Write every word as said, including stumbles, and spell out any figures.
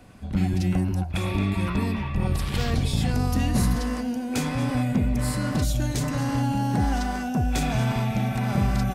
Beauty in the broken imperfection. Distance of a straight line.